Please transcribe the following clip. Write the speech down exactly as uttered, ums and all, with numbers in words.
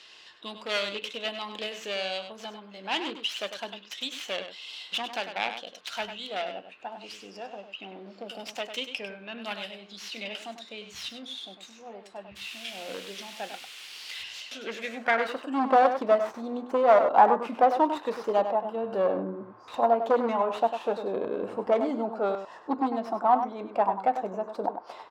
Donc euh, l'écrivaine anglaise euh, Rosamund Lehmann et puis sa traductrice euh, Jean Talbot qui a traduit la, la plupart de ses œuvres. Et puis on, donc on constatait que même dans les, rééditions, les récentes rééditions, ce sont toujours les traductions euh, de Jean Talbot. Je vais vous parler surtout d'une période qui va se limiter à l'occupation, puisque c'est la période sur laquelle mes recherches se focalisent, donc août mille neuf cent quarante, juillet mille neuf cent quarante-quatre exactement.